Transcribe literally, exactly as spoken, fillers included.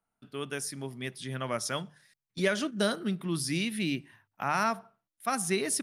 todo esse movimento de renovação e ajudando, inclusive, a fazer esse